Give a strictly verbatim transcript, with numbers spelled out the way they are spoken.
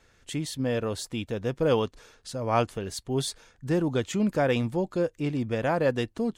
cisme rostite de preot, sau altfel spus, de rugăciuni care invocă eliberarea de tot